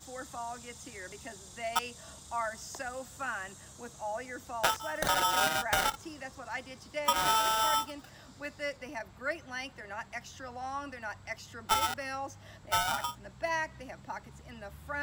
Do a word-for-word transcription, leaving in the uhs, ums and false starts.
before fall gets here, because they are so fun with all your fall sweaters. Grab a tee, that's what I did today. Cardigan with it. They have great length. They're not extra long. They're not extra big bells. They have pockets in the back. They have pockets in the front.